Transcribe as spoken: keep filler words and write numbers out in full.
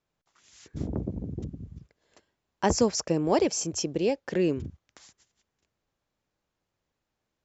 азовское море в сентябре крым